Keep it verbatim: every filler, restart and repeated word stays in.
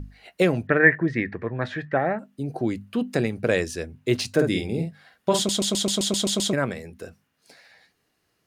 È un prerequisito per una società in cui tutte le imprese e i cittadini possono pienamente.